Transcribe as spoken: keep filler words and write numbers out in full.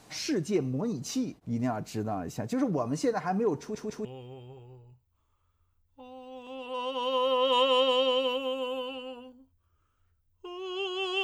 世界模拟器一定要知道一下，就是我们现在还没有出出出。